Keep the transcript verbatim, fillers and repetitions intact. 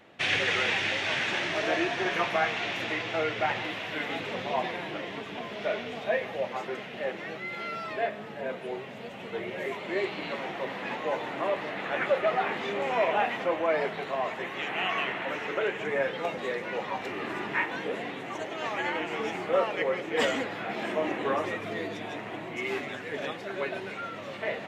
And then he's going to come back to be turned back into the parking. So, A four hundred M, left airport three eighty-eight, coming from Squawk Hub, and look at that! Oh, that's a way of departing. And it's the military aircraft, the A four hundred is active. First point here, from for us, is twenty ten.